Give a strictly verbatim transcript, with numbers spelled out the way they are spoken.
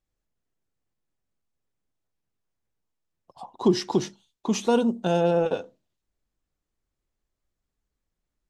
Kuş, kuş. Kuşların e,